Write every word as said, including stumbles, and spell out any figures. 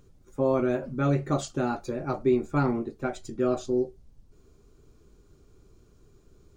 for a belly costata have been found attached to dorsal